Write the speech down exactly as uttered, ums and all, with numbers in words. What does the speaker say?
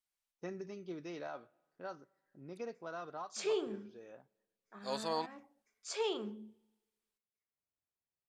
Senin dediğin gibi değil abi. Biraz ne gerek var abi? Rahat mı bakıyor Çin. bize ya? O zaman Aa, Çin.